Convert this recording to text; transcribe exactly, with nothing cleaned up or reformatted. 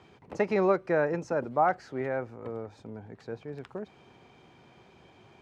Taking a look uh, inside the box, we have uh, some accessories, of course.